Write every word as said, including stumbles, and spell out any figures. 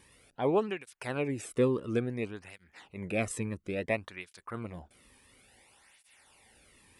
I wondered if Kennedy still eliminated him in guessing at the identity of the criminal.